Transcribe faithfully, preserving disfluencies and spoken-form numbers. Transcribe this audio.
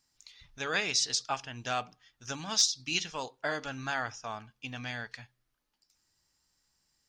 The race is often dubbed "the most beautiful urban marathon in America".